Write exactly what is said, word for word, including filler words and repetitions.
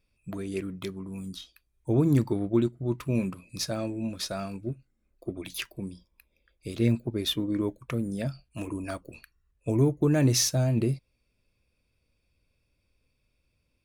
bweyerudde bulungi. Obunnyiguvu buli ku butundu nsanvu mu musanvu ku buli kikumi era enkuba esuubirwa okutonnya mu lunaku. Olwokuna ne Ssande